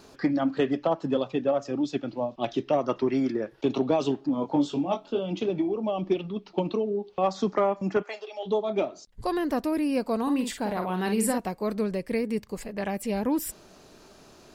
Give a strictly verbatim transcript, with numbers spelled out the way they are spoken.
Când ne-am creditat de la Federația Rusă pentru a achita datoriile pentru gazul consumat, în cele din urmă am pierdut controlul asupra întreprinderii Moldova Gaz. Comentatorii economici care au analizat acordul de credit cu Federația Rusă